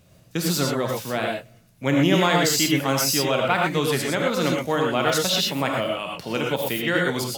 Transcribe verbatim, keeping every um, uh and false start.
This was a real threat. When Nehemiah received an unsealed letter, back in those days, whenever it was an important letter, especially from like a, a political figure, it was